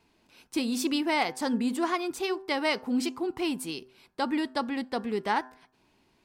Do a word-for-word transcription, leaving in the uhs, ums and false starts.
제이십이 회 전 미주 한인 체육대회 공식 홈페이지 더블유 더블유 더블유 닷